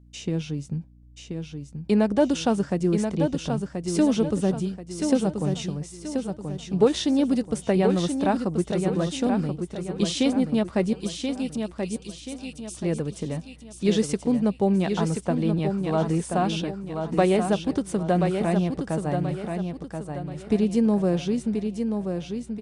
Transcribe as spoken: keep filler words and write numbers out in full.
жизнь. Жизнь. Иногда душа заходила с трепетом. Все уже позади, все закончилось, все закончилось. Больше не будет постоянного страха быть разоблаченной, исчезнет необходимость следователя, ежесекундно помня о наставлениях Влады и Саши, боясь запутаться в данных ранее показаниях. Впереди новая жизнь, впереди новая жизнь.